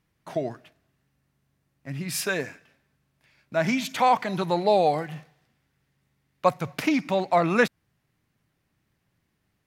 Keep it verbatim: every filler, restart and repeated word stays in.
court. And he said, now he's talking to the Lord, but the people are listening.